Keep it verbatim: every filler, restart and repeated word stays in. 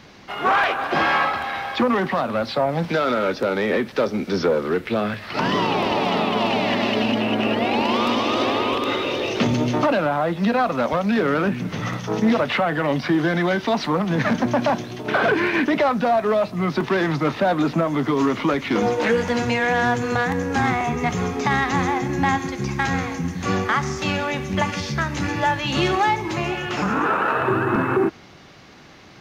Right! Do you want to reply to that, Simon? No, no, no, Tony. It doesn't deserve a reply. I don't know how you can get out of that one, do you, really? You've got to try and get on T V any way possible, haven't you? You come down to Ross and the Supremes and a fabulous number called Reflections. Through the mirror of my mind, time after time, I see reflections of you and me.